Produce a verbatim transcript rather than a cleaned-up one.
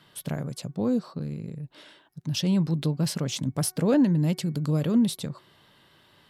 устраивать обоих, и отношения будут долгосрочными, построенными на этих договоренностях.